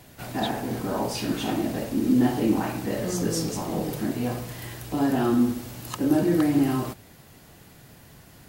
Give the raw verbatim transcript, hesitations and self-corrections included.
uh, with girls from China, but nothing like this. Mm-hmm. This was a whole different deal. But um, the mother ran out